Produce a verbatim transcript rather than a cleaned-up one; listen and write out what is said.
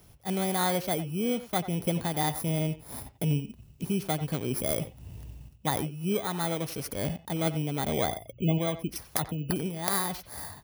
a million dollars that you fucking Kim Kardashian and he's fucking Khaleesi. Like, you are my little sister. I love you no matter what. And the world keeps fucking beating your ass.